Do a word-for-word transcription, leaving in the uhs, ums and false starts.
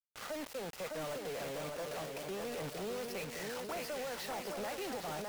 printing technology and Kiwi and Community. Where's the workshop with Maggie Device?